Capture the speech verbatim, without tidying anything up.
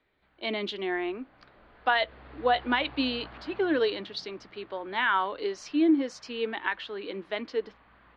in engineering. But what might be particularly interesting to people now is he and his team actually invented